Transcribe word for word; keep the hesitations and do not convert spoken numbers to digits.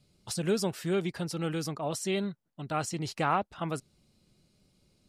auch eine Lösung für, wie könnte so eine Lösung aussehen? Und da es sie nicht gab, haben wir